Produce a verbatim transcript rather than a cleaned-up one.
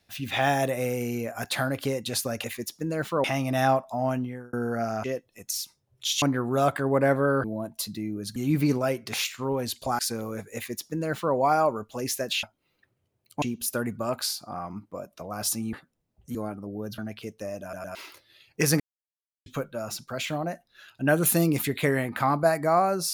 if you've had a, a tourniquet, just like if it's been there for a, hanging out on your uh, shit, it's on your ruck or whatever, you want to do is U V light destroys plastic. So if, if it's been there for a while, replace that shit. Cheap's thirty bucks. Um, but the last thing you, you go out of the woods when I get that uh, isn't going to put uh, some pressure on it. Another thing, if you're carrying combat gauze,